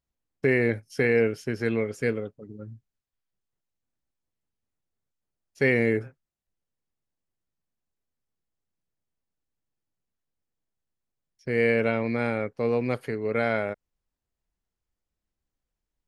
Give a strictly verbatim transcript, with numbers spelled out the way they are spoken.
Sí, sí, sí, sí, lo, sí, lo recuerdo. Sí, sí, era una, toda una figura.